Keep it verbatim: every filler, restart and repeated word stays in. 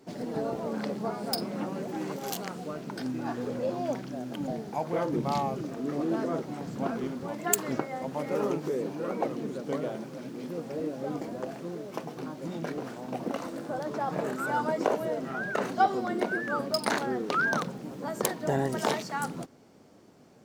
I'll wear the mask. Tara